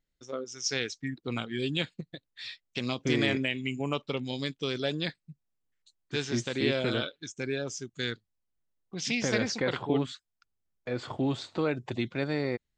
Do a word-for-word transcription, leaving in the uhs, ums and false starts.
¿Sabes? Ese espíritu navideño que no Sí, tienen en ningún otro momento del año. Entonces sí, sí, estaría, pero, estaría súper, pues sí, pero estaría es que súper es cool. jus- es justo el triple